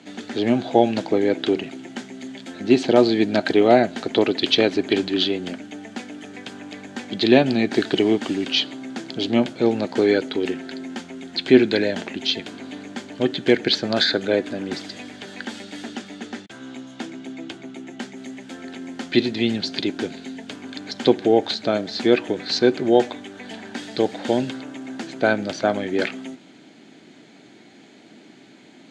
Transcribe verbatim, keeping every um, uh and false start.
Жмем Home на клавиатуре. Здесь сразу видна кривая, которая отвечает за передвижение. Выделяем на этой кривой ключ. Жмем L на клавиатуре. Теперь удаляем ключи. Вот теперь персонаж шагает на месте. Передвинем стрипы. Stop Walk ставим сверху, Set Walk, Talk Phone ставим на самый верх.